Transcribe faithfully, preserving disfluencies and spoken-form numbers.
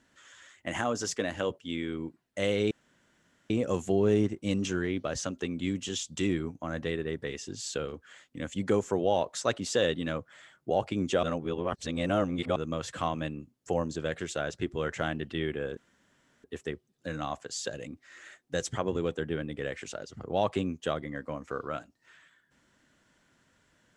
And how is this going to help you, A, avoid injury by something you just do on a day-to-day basis? So, you know, if you go for walks, like you said, you know, walking, jogging, wheelbarrow, and I'm the most common forms of exercise people are trying to do to, if they in an office setting, that's probably what they're doing to get exercise. Walking, jogging, or going for a run.